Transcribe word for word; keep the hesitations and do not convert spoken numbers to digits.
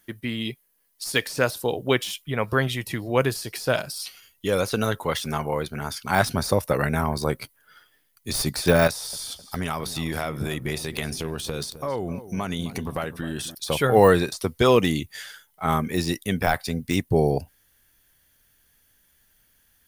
be successful, which, you know, brings you to what is success? Yeah, that's another question that I've always been asking. I ask myself that right now. I was like, is success, I mean, obviously you have the basic answer where it says, oh, money, you can provide it for yourself. Sure. Or is it stability? Um, is it impacting people?